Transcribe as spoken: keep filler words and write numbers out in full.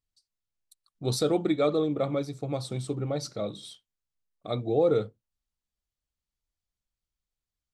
Você era obrigado a lembrar mais informações sobre mais casos. Agora,